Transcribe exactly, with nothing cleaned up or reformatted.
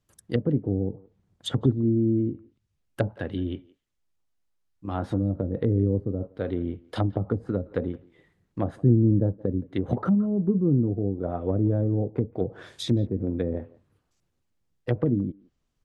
やっぱりこう、食事だったり、まあその中で栄養素だったり、タンパク質だったり、まあ睡眠だったりっていう他の部分の方が割合を結構占めてるんで、やっぱり